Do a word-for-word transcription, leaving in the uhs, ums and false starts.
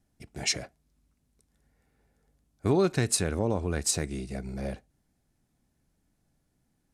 Itt mese. Volt egyszer valahol egy szegény ember.